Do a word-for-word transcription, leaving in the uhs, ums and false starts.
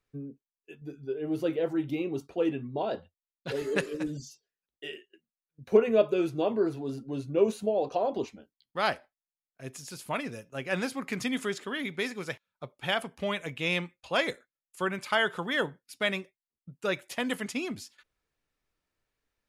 it was like every game was played in mud. It, it was it, putting up those numbers was was no small accomplishment. Right. It's, it's just funny that like, and this would continue for his career. He basically was a, a half a point a game player for an entire career, spanning like ten different teams.